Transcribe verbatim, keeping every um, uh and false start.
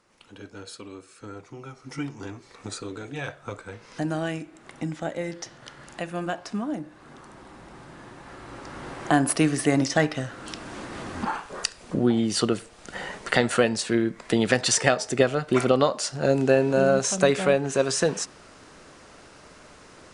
I did that sort of, uh, do you want to go for a drink then? I sort of go, yeah, OK. And I invited everyone back to mine. And Steve was the only taker. We sort of became friends through being Adventure Scouts together, believe it or not, and then uh, mm, stay friends ever since.